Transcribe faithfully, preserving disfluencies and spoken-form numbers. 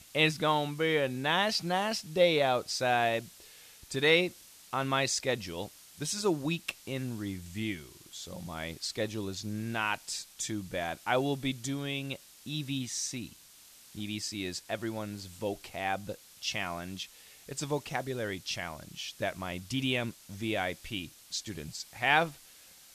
It's going to be a nice, nice day outside. Today on my schedule, this is a week in review, so my schedule is not too bad. I will be doing E V C. E V C is Everyone's Vocab Challenge. It's a vocabulary challenge that my D D M V I P students have.